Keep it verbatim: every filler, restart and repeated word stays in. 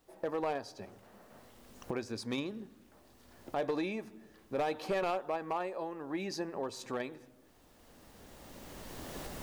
everlasting. What does this mean? I believe that I cannot, by my own reason or strength,